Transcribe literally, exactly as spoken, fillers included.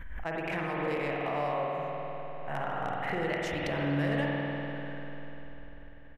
I become aware of uh, who had actually done murder.